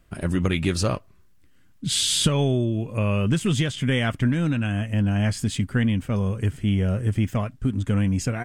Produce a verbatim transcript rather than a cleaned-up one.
everybody gives up. So uh, this was yesterday afternoon, and I and I asked this Ukrainian fellow if he uh, if he thought Putin's going to, and he said, I,